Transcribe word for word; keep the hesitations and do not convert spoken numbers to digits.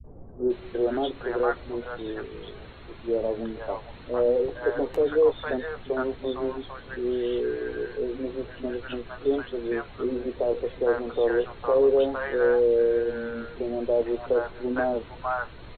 Programar para criar algum impacto. Você consegue, portanto, são as mesmas recomendações de sempre, de evitar pastéis na torre de feira, tem andado o sexo do mar.